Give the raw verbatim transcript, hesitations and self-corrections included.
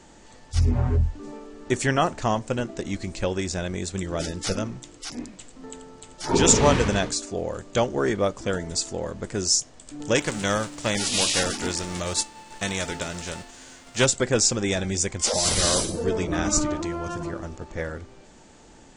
If you're not confident that you can kill these enemies when you run into them, just run to the next floor. Don't worry about clearing this floor, because Lake of Nur claims more characters than most any other dungeon, just because some of the enemies that can spawn here are really nasty to deal with if you're unprepared.